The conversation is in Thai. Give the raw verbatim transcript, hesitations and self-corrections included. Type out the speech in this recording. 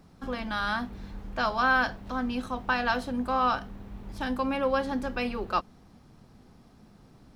เลยนะแต่ว่าตอนนี้เขาไปแล้วฉันก็ฉันก็ไม่รู้ว่าฉันจะไปอยู่กับ